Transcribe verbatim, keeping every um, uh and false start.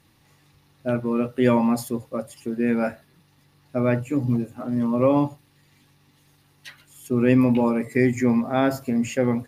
درباره قیامت صحبت شده و توجه می‌دید همین را سوره مبارکه جمعه است که امشب